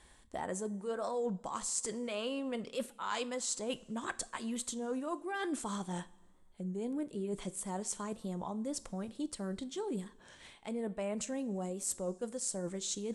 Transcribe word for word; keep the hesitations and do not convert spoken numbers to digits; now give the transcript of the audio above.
That is a good old Boston name, and if I mistake not, I used to know your grandfather." And then when Edith had satisfied him on this point, he turned to Julia, and in a bantering way spoke of the service she had